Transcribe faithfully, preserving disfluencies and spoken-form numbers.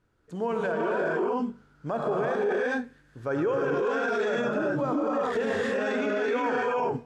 אתמול להיום, מה קורה? ויאמר אדוני אליהם, בואו בניכם חיים היום.